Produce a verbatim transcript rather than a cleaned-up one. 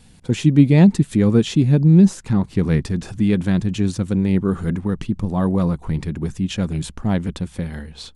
so she began to feel that she had miscalculated the advantages of a neighborhood where people are well acquainted with each other's private affairs.